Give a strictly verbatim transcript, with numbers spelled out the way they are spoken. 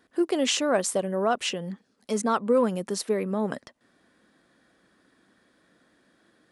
Who can assure us that an eruption is not brewing at this very moment?